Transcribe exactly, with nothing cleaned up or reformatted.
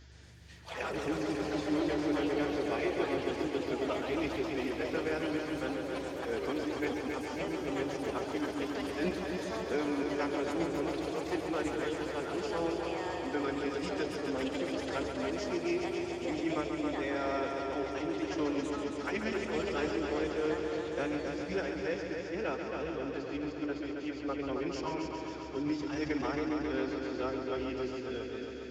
Ja, wir haben uns nur eine ganze Weile, aber wir sind uns darüber einig, dass wir besser werden müssen, wenn äh, konsequent und aktiv mit den Menschen, die abgekriegt sind. Ähm, sagen wir so, man muss sich trotzdem mal die Welt mal anschauen. Und wenn man hier sieht, dass es um einen kranken Menschen geht, um jemanden, der auch eigentlich schon freiwillig ausreisen wollte, dann ist es wieder ein sehr spezieller Fall. Und deswegen muss man natürlich jedes Mal genau hinschauen und nicht allgemein äh, sozusagen so jedes äh,